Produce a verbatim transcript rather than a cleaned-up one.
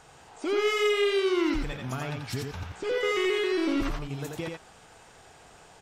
Mind drip. Mommy, look at